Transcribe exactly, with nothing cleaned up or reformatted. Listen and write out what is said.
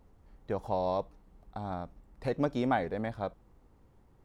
เดี๋ยวขออ่าเทคเมื่อกี้ใหม่ได้ไหมครับ